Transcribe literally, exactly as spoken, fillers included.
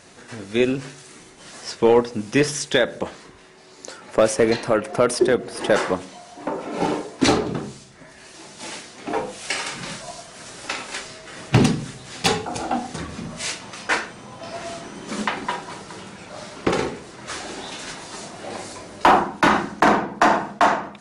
will support this step, first, second, third, third step, step.